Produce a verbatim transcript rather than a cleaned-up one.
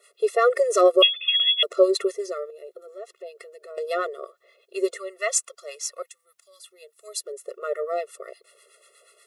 He found Gonzalvo opposed with his army on the left bank of the Garigliano, either to invest the place or to repulse reinforcements that might arrive for it.